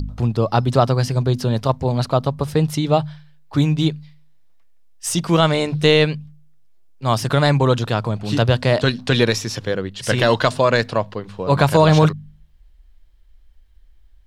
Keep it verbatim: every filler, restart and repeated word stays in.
appunto abituato a queste competizioni, è troppo una squadra troppo offensiva, quindi sicuramente no, secondo me Embolo giocherà come punta. Chi, perché togli, toglieresti Seferovic, sì, perché Okafor è troppo in fuori. Okafor è molto